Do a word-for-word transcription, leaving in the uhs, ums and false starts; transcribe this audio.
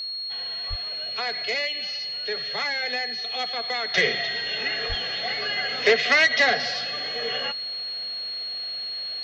against the violence of apartheid. The fighters